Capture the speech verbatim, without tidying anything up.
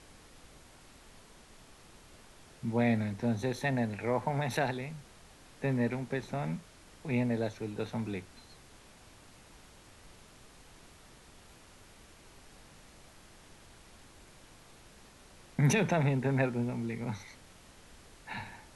Bueno, entonces en el rojo me sale tener un pezón y en el azul dos ombligos. Yo también tener dos ombligos.